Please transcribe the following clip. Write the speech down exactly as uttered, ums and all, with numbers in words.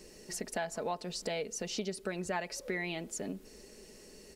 success at Walters State. So she just brings that experience and